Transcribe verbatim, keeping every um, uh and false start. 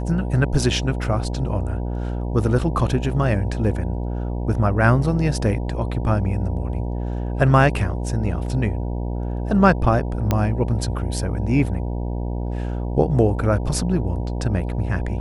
in a position of trust and honour, with a little cottage of my own to live in, with my rounds on the estate to occupy me in the morning, and my accounts in the afternoon, and my pipe and my Robinson Crusoe in the evening. What more could I possibly want to make me happy?